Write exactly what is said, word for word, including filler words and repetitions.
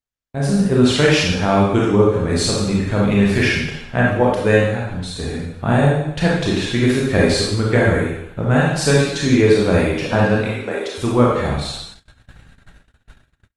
As an illustration how a good worker may suddenly become inefficient and what then happens to him, I am tempted to give the case of McGarry, a man thirty-two years of age and an inmate of the workhouse.